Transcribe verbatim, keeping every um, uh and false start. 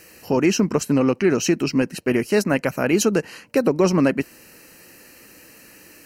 προχωρήσουν προς την ολοκλήρωσή τους, με τις περιοχές να εκαθαρίζονται και τον κόσμο να επιτρέψει